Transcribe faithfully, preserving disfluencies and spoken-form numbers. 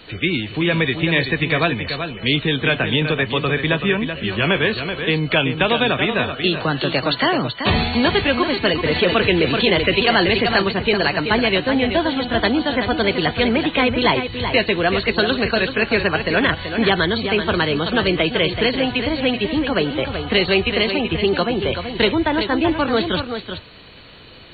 Decidí, fui a Medicina Estética Balmes. Me hice el tratamiento de fotodepilación y ya me ves, encantado de la vida. ¿Y cuánto te ha costado? No te preocupes por el precio, porque en Medicina Estética Balmes estamos haciendo la campaña de otoño en todos los tratamientos de fotodepilación médica Epilife. Te aseguramos que son los mejores precios de Barcelona. Llámanos y te informaremos. noventa y tres, trescientos veintitrés, veinticinco veinte. trescientos veintitrés, veinticinco veinte. Pregúntanos también por nuestros...